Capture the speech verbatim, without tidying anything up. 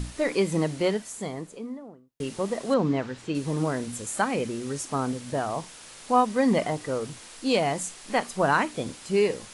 There isn't a bit of sense in knowing people that we'll never see when we're in society, responded Belle, while Brenda echoed, yes, that's what I think, too.